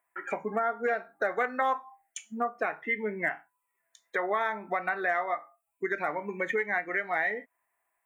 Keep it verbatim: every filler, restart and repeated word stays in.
ขอบคุณมากเพื่อนแต่ว่านอกนอกจากที่มึงอ่ะจะว่างวันนั้นแล้วอ่ะกูจะถามว่ามึงมาช่วยงานกูได้ไหม